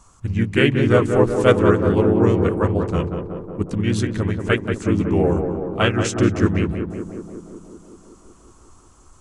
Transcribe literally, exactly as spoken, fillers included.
And you gave me that fourth feather in the little room at Rimmleton, with the music coming faintly through the door. I understood your meaning.